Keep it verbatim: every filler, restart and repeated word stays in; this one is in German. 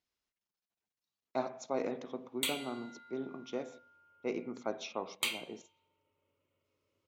Er hat zwei ältere Brüder namens Bill und Jeff, der ebenfalls Schauspieler ist.